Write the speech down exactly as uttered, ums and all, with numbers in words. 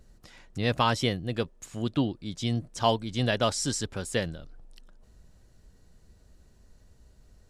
你会发现那个幅度已经超已经来到 百分之四十 了。